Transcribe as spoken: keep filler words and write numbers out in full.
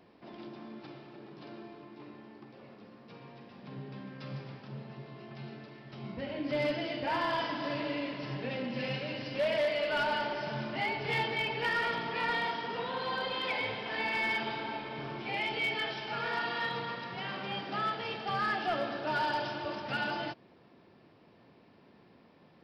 Będziemy tańczyć, będziemy śpiewać, będziemy klaskać dłonie swe. Kiedy nasz Pan stanie z nami twarzą w twarz, spotkamy